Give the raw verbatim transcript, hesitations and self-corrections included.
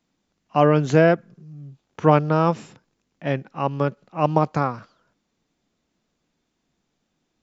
Aurangzeb, Pranav and Amartya